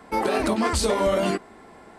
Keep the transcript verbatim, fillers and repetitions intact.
Back on my tour.